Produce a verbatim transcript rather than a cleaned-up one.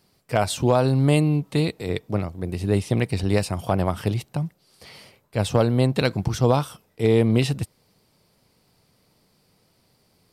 casualmente, eh, bueno, veintisiete de diciembre, que es el día de San Juan Evangelista, casualmente la compuso Bach en mil setecientos